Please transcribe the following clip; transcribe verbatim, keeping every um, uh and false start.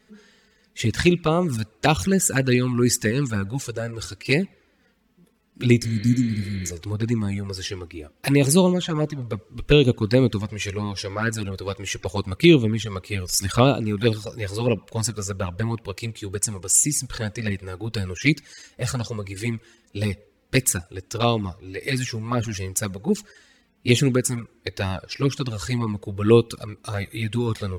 שהתחיל פעם ותכלס עד היום לא הסתיים, והגוף עדיין מחכה להתמודד עם הדבר הזה, להתמודד עם האיום הזה שמגיע. אני אחזור על מה שאמרתי בפרק הקודם, לטובת מי שלא שמע את זה, ולטובת מי שפחות מכיר, ומי שמכיר, סליחה, אני, יודע, אני אחזור על הקונספט הזה בהרבה מאוד פרקים, כי הוא בעצם הבסיס מבחינתי להתנהגות האנושית, איך אנחנו מגיבים לפצע, לטראומה, לאיזשהו משהו שנמצא בגוף. יש לנו בעצם את השלושת הדרכים המקובלות הידועות לנו,